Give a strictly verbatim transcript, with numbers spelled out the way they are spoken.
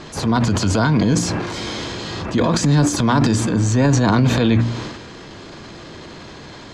zur Tomate zu sagen ist, die Ochsenherztomate ist sehr, sehr anfällig